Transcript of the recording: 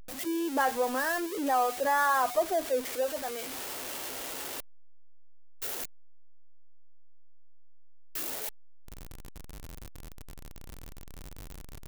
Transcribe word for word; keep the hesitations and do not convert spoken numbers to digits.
sí, Bad Romance y la otra Poker Face creo que también.